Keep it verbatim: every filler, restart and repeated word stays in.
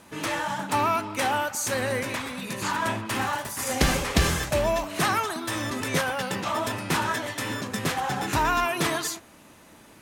Our God saves. Our God saves. Oh, hallelujah. Oh, hallelujah. Highest